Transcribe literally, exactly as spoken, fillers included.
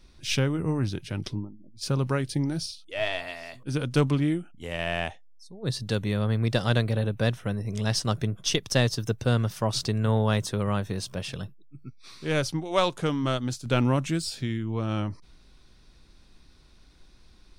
show it, or is it gentlemen? Are we celebrating this? Yeah. Is it a W? Yeah. It's always a W. I mean, we don't. I don't get out of bed for anything less, and I've been chipped out of the permafrost in Norway to arrive here specially. Yes, welcome, uh, Mister Dan Rogers, who uh,